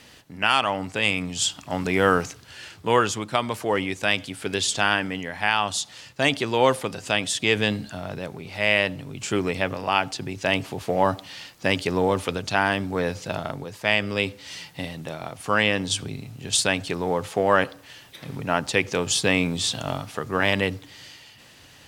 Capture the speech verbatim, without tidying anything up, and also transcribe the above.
not on things on the earth. Lord, as we come before you, thank you for this time in your house. Thank you, Lord, for the Thanksgiving uh, that we had. We truly have a lot to be thankful for. Thank you, Lord, for the time with uh, with family and uh, friends. We just thank you, Lord, for it. May we not take those things uh, for granted.